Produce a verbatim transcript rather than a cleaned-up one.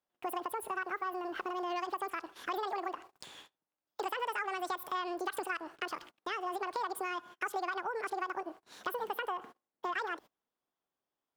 größere Inflationsraten aufweisen, dann hat man am Ende höhere Inflationsraten. Aber die sind ja nicht ohne Grund da. Interessant wird es auch, wenn man sich jetzt ähm, die Wachstumsraten anschaut. Ja, also da sieht man, okay, da gibt es mal Ausschläge weit nach oben, Ausschläge weit nach unten. Das sind interessante äh, Eigenarten.